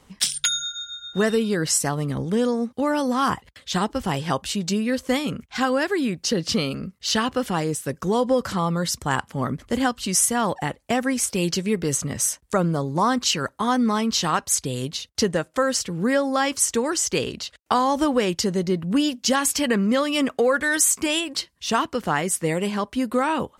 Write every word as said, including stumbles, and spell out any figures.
Whether you're selling a little or a lot, Shopify helps you do your thing, however you cha-ching. Shopify is the global commerce platform that helps you sell at every stage of your business. From the launch your online shop stage to the first real-life store stage, all the way to the did we just hit a million orders stage. Shopify's there to help you grow.